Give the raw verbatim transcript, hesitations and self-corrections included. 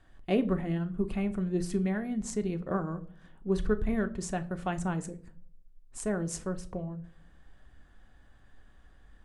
Abraham, who came from the Sumerian city of Ur, was prepared to sacrifice Isaac, Sarah's firstborn.